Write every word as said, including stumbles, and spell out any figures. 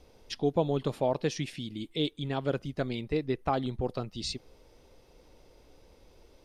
scopa molto forte sui fili e, inavvertitamente, dettaglio importantissimo